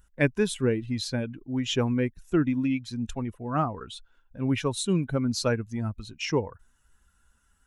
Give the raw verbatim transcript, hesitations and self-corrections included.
At this rate, he said, we shall make thirty leagues in twenty-four hours, and we shall soon come in sight of the opposite shore.